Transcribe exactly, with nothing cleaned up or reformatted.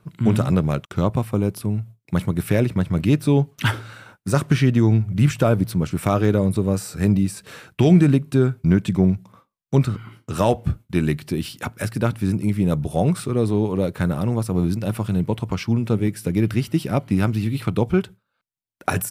Mhm. Unter anderem halt Körperverletzung. Manchmal gefährlich, manchmal geht so. Sachbeschädigung, Diebstahl, wie zum Beispiel Fahrräder und sowas, Handys. Drogendelikte, Nötigung und Raubdelikte. Ich habe erst gedacht, wir sind irgendwie in der Bronx oder so oder keine Ahnung was, aber wir sind einfach in den Bottroper Schulen unterwegs. Da geht es richtig ab. Die haben sich wirklich verdoppelt. Als